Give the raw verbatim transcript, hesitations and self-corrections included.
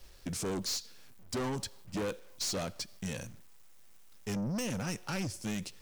folks, don't get sucked in. And man, I, I think